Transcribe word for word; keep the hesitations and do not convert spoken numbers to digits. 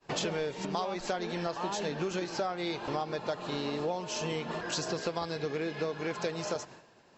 Ćwiczymy w małej sali gimnastycznej, dużej sali. Mamy taki łącznik przystosowany do gry, do gry w tenisa.